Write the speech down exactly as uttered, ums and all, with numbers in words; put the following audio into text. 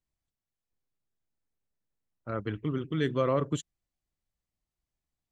हाँ, बिल्कुल बिल्कुल, एक बार और कुछ।